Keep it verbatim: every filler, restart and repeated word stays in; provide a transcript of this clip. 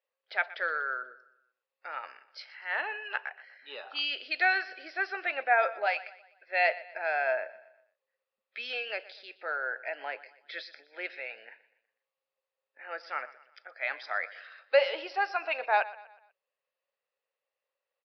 chapter um ten. Yeah. He he does he says something about like that uh being a keeper and like just living. No, it's not a, okay, I'm sorry. But he says something about